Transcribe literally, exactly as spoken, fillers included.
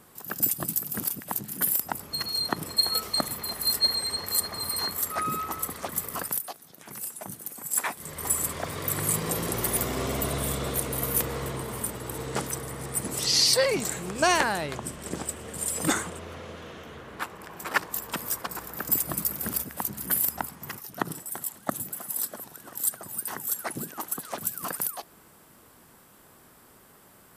Nej!